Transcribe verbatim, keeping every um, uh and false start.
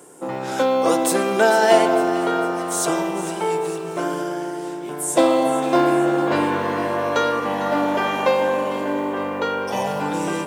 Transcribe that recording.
But tonight, it's only good night. It's only